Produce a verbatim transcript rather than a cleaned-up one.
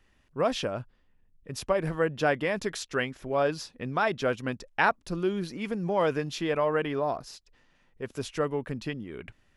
Russia, in spite of her gigantic strength, was, in my judgment, apt to lose even more than she had already lost, if the struggle continued.